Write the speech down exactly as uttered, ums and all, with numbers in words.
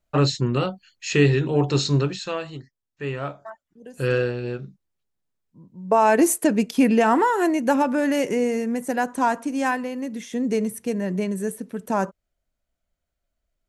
arasında şehrin ortasında bir sahil veya Burası eee, bariz tabii kirli ama hani daha böyle e, mesela tatil yerlerini düşün. Deniz kenarı, denize sıfır tatil.